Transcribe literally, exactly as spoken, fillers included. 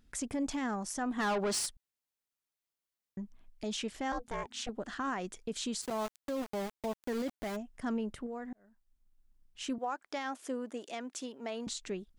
Mexican town somehow was, and she felt that she would hide if she saw Silvio or Felipe coming toward her. She walked down through the empty main street.